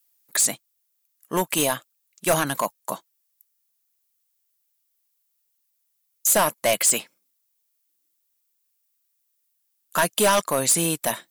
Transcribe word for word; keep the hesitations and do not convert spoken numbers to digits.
Lukija Johanna Kokko. Saatteeksi. Kaikki alkoi siitä,